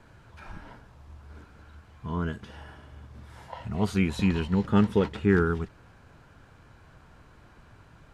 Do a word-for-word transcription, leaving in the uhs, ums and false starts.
on it. And also you see there's no conflict here with